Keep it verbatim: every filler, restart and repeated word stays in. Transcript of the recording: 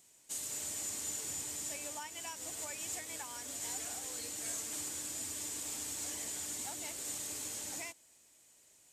So you line it up before you turn it on. Okay. Okay.